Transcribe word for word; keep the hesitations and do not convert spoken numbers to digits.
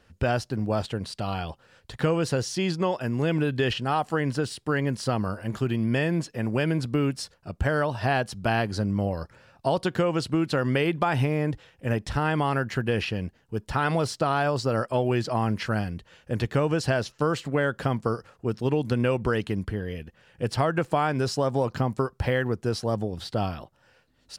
best in Western style. Tecovas has seasonal and limited edition offerings this spring and summer, including men's and women's boots, apparel, hats, bags, and more. All Tecovas boots are made by hand in a time-honored tradition with timeless styles that are always on trend. And Tecovas has first wear comfort with little to no break-in period. It's hard to find this level of comfort paired with this level of style.